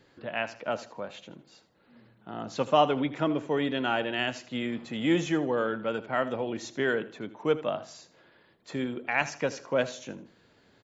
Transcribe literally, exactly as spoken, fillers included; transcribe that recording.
to ask us questions. Uh, so, Father, we come before you tonight and ask you to use your word by the power of the Holy Spirit to equip us, to ask us questions,